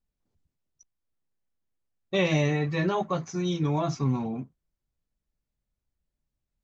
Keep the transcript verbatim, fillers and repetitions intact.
えーで、なおかついいのは、その、